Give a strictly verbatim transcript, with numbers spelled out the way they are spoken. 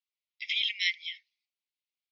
Villemagne